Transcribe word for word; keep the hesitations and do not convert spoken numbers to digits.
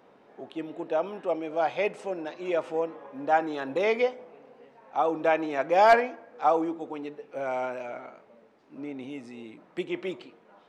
Ukimkuta mtu amevaa headphone na earphone ndani ya ndege au ndani ya gari au yuko kwenye uh, nini hizi pikipiki,